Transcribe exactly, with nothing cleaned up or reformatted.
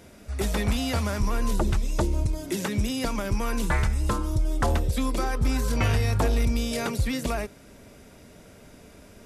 Is it me and my money? Is it me and my money? Two bad beats in my head telling me I'm sweet like